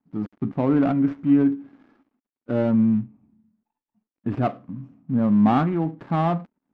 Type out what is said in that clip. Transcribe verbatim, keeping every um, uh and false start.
das Tutorial angespielt. Ähm, ich habe mir Mario Kart